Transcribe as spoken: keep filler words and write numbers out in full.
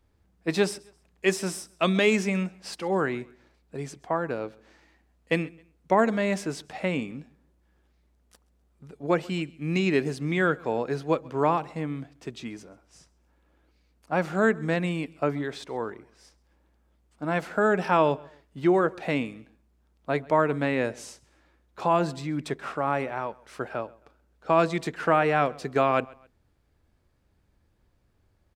It just, it's this amazing story that he's a part of. And Bartimaeus' pain, what he needed, his miracle, is what brought him to Jesus. I've heard many of your stories, and I've heard how your pain, like Bartimaeus, caused you to cry out for help, caused you to cry out to God